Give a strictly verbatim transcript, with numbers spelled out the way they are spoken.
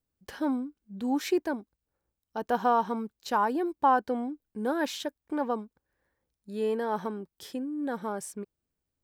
दुग्धं दूषितम्, अतः अहं चायं पातुं न अशक्नवम्, येन अहं खिन्नः अस्मि।